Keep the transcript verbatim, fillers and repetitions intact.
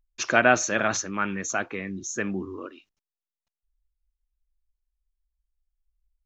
euskaraz erraz eman nezakeen izenburu hori.